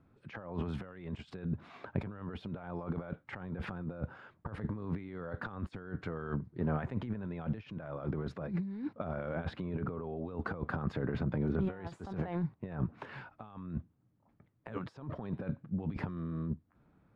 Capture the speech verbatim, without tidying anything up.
Charles was very interested. I can remember some dialogue about trying to find the perfect movie or a concert, or, you know, I think even in the audition dialogue, there was like mm-hmm. uh, asking you to go to a Wilco concert or something. It was a yeah, very specific. Something. Yeah. Um, at some point that will become